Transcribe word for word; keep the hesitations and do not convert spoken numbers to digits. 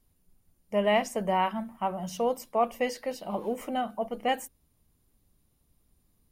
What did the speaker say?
De lêste dagen hawwe in soad sportfiskers al oefene op it wedstriden.